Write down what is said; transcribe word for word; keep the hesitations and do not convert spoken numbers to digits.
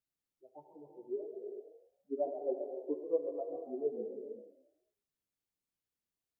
La casa de los judíos, durante el transcurso de varios miles de años,